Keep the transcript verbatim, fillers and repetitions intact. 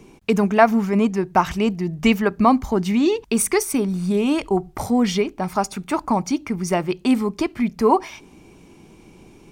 Et donc là, vous venez de parler de développement de produits. Est-ce que c'est lié au projet d'infrastructure quantique que vous avez évoqué plus tôt ?